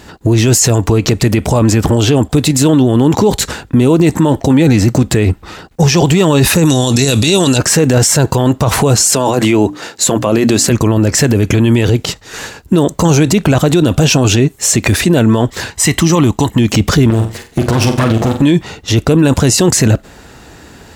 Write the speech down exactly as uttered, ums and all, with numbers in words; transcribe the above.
Oui, je sais, on pourrait capter des programmes étrangers en petites ondes ou en ondes courtes, mais honnêtement, combien les écouter? Aujourd'hui, en F M ou en D A B, on accède à cinquante, parfois cent radios, sans parler de celles que l'on accède avec le numérique. Non, quand je dis que la radio n'a pas changé, c'est que finalement, c'est toujours le contenu qui prime. Et quand j'en parle de contenu, j'ai comme l'impression que c'est la